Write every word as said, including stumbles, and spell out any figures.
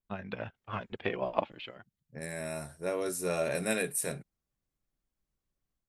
behind uh, behind the paywall for sure. Yeah, that was, uh, and then it sent